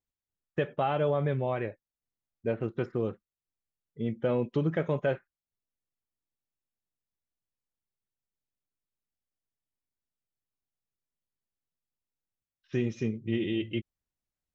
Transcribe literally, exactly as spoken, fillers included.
separam a memória dessas pessoas. Então, tudo que acontece. Sim, sim. E,